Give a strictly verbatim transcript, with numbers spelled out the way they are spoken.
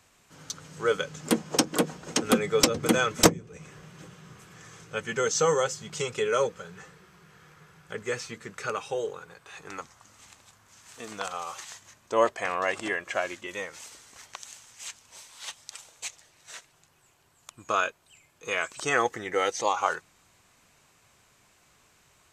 rivet. And then it goes up and down freely. Now if your door is so rusty you can't get it open, I guess you could cut a hole in it, in the, in the door panel right here and try to get in. But, yeah, if you can't open your door, it's a lot harder.